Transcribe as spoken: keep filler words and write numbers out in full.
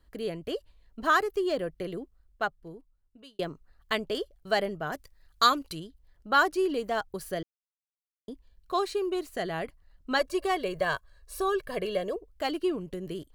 భాక్రీ అంటే భారతీయ రొట్టెలు, పప్పు, బియ్యం అంటే వరన్ భాత్, ఆమ్టి, భాజి లేదా ఉసల్, చట్నీ, కోషిమ్బీర్ సలాడ్, మజ్జిగ లేదా సోల్ కఢిలను కలిగి ఉంటుంది.